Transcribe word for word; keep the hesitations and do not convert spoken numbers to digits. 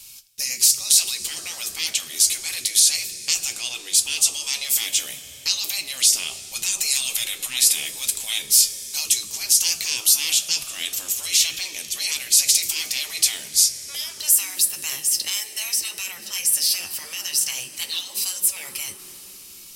They exclusively partner with factories committed to safe, ethical, and responsible manufacturing. Elevate your style without the elevated price tag with Quince. Go to quince.com slash upgrade for free shipping and three hundred sixty-five day returns. Mom deserves the best, and there's no better place to shop for Mother's Day than Whole Foods Market.